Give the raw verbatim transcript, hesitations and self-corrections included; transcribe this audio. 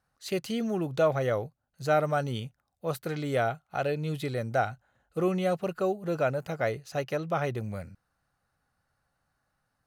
सेथि मुलुग दावहायाव जार्मानी, अस्ट्रेलिया आरो निउजिलेन्दआ रौनियाफोरखौ रोगानो थाखाय साइखेल बाहायदोंमोन।